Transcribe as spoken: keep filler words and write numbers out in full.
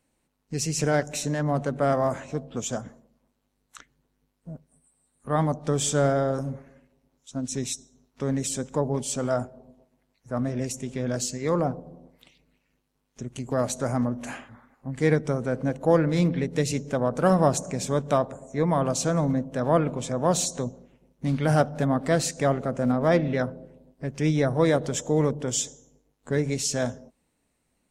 ja siis rääkisin emadepäeva jutluse. Raamatus, see on siis tunnistused kogudusele, mida meil eesti keeles ei ole, trükikojast vähemalt, on kirjutatud, et need kolm inglit esitavad rahvast, kes võtab Jumala sõnumite valguse vastu ning läheb tema käskjalgadena välja, et viia hoiatuskuulutus kõigisse